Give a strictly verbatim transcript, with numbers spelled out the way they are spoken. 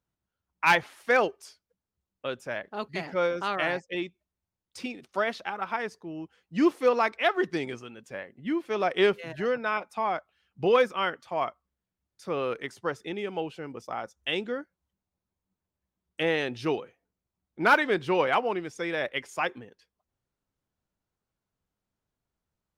I felt attacked okay. because right. as a teen, fresh out of high school, you feel like everything is an attack. You feel like if yeah. you're not taught, boys aren't taught to express any emotion besides anger and joy. Not even joy. I won't even say that. Excitement.